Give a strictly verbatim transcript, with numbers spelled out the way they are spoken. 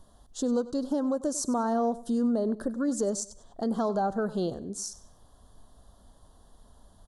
She looked at him with a smile few men could resist and held out her hands.